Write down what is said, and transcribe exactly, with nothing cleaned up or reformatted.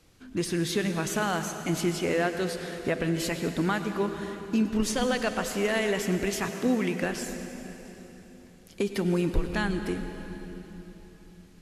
de soluciones basadas en ciencia de datos y aprendizaje automático, impulsar la capacidad de las empresas públicas, esto es muy importante,